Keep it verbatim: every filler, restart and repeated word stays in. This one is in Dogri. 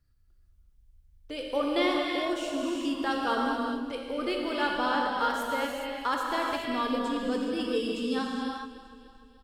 ते ओन्नै ओह् शुरू कीता कम्म ते ओह्दे कोला बाद आस्तै आस्तै टेक्नोलाजी बधदी गेई जि'यां